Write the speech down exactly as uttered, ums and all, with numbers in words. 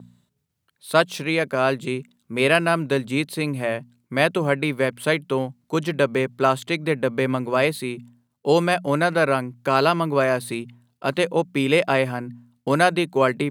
ਸਤਿ ਸ਼੍ਰੀ ਅਕਾਲ ਜੀ, ਮੇਰਾ ਨਾਮ ਦਲਜੀਤ ਸਿੰਘ ਹੈ। ਮੈਂ ਤੁਹਾਡੀ ਵੈੱਬਸਾਈਟ ਤੋਂ ਕੁਝ ਡੱਬੇ ਪਲਾਸਟਿਕ ਦੇ ਡੱਬੇ ਮੰਗਵਾਏ ਸੀ, ਉਹ ਮੈਂ ਉਹਨਾਂ ਦਾ ਰੰਗ ਕਾਲਾ ਮੰਗਵਾਇਆ ਸੀ ਅਤੇ ਉਹ ਪੀਲੇ ਆਏ ਹਨ। ਉਹਨਾਂ ਦੀ ਕੁਆਲਿਟੀ